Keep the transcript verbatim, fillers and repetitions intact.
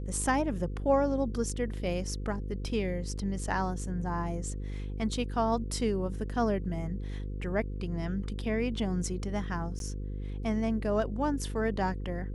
The sight of the poor little blistered face brought the tears to Miss Allison's eyes, and she called two of the colored men, directing them to carry Jonesy to the house, and then go at once for a doctor.